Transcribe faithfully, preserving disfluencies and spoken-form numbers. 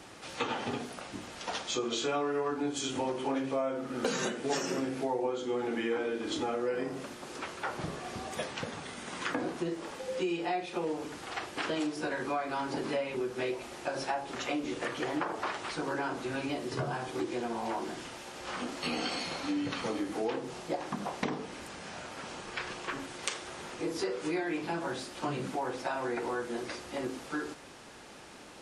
So the salary ordinances, vote twenty-five and twenty-four. twenty-four was going to be added. It's not ready. The, the actual things that are going on today would make us have to change it again. So we're not doing it until after we get them all on there. The twenty-four? Yeah. It's it. We already have our twenty-four salary ordinance in.